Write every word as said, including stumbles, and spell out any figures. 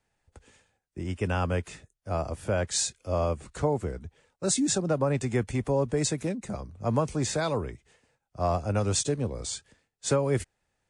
the economic uh, effects of COVID. Let's use some of that money to give people a basic income, a monthly salary, uh, another stimulus. So if